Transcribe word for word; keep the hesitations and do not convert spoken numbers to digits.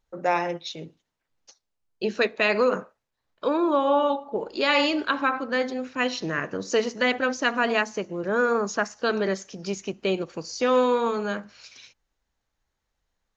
Verdade. E foi pego lá. Um louco. E aí a faculdade não faz nada. Ou seja, isso daí é para você avaliar a segurança, as câmeras que diz que tem não funciona.